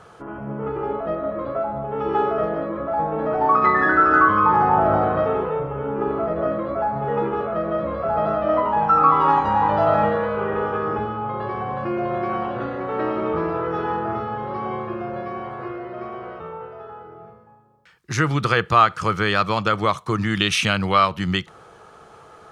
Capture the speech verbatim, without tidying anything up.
Je voudrais pas crever avant d'avoir connu les chiens noirs du Mexique.